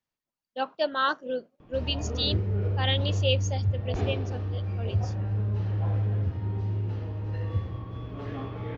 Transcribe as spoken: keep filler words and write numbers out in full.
Doctor Mark Ru- Rubinstein currently serves as the president of the college.